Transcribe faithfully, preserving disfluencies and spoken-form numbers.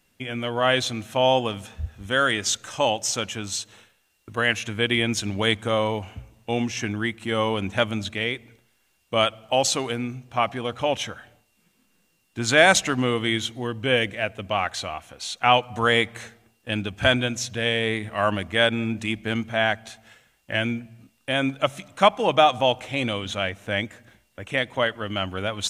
in the rise and fall of various cults, such as the Branch Davidians in Waco, Om Shinrikyo and Heaven's Gate, but also in popular culture. Disaster movies were big at the box office. Outbreak, Independence Day, Armageddon, Deep Impact, and, and a few, couple about volcanoes, I think. I can't quite remember. That was